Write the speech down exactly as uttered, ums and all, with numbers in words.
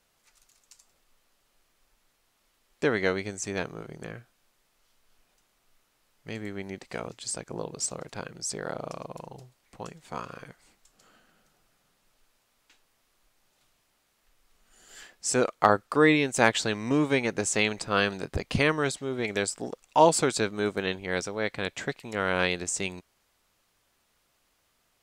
There we go, we can see that moving there. Maybe we need to go just like a little bit slower time, zero point five. So our gradient's actually moving at the same time that the camera's moving. There's all sorts of movement in here as a way of kind of tricking our eye into seeing